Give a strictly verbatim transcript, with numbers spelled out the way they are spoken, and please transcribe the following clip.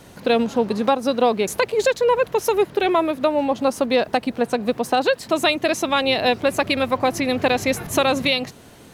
które muszą być bardzo drogie. Z takich rzeczy nawet podstawowych, które mamy w domu, można sobie taki plecak wyposażyć. To zainteresowanie plecakiem ewakuacyjnym teraz jest coraz większe.